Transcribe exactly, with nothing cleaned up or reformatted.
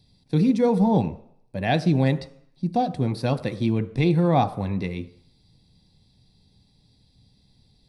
So he drove home, but as he went, he thought to himself that he would pay her off one day.